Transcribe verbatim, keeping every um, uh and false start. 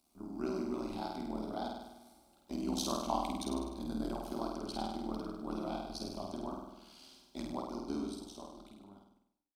They're really, really happy where they're at. And you'll start talking to them, and then they don't feel like they're as happy where they're, where they're at as they thought they were. And what they'll do is they'll start